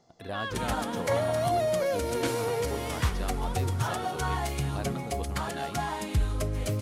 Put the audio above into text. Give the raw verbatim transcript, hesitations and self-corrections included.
രാജരാജ ചോഴ മഹാൻ യുദ്ധങ്ങൾ നടക്കുമ്പോൾ കാണിച്ച അതേ ഉത്സാഹത്തോടെ ഭരണനിർവഹണത്തിനായി